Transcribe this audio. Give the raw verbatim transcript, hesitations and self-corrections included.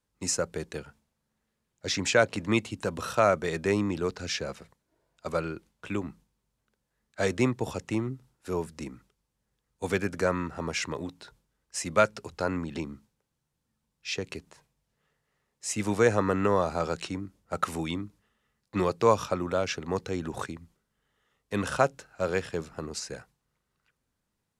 ניסה פטר. השמשה הקדמית התאבכה בעדי מילות השווא, אבל כלום. העדים פוחתים ועובדים. עובדת גם המשמעות, סיבת אותן מילים. שקט. סיבובי המנוע הרכים, הקבועים, תנועתו החלולה של מות ההילוכים, הנחת הרכב הנוסע.